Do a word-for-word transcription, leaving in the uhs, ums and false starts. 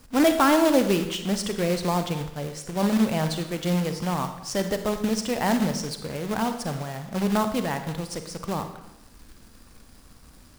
When they finally reached Mister Gray's lodging place, the woman who answered Virginia's knock said that both Mister and Missus Gray were out somewhere and would not be back until six o'clock.